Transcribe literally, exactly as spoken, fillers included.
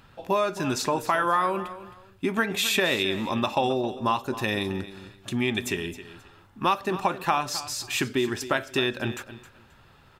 Upwards in the slow fire round, you bring shame on the whole marketing community. Marketing podcasts should be respected and